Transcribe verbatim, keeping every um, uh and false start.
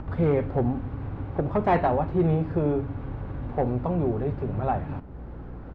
โอเคผมผมเข้าใจแต่ว่าที่นี้คือผมต้องอยู่ได้ถึงเมื่อไหร่ครับ